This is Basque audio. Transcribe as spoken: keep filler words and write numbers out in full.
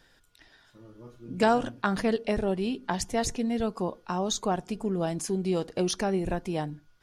Gaur Angel Errori asteazkeneroko ahozko artikulua entzun diot Euskadi Irratian.